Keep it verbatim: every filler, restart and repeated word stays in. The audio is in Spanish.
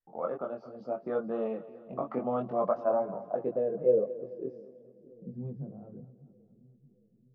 joder, con esa sensación de en cualquier momento va a pasar algo, hay que tener miedo, es es es muy desagradable.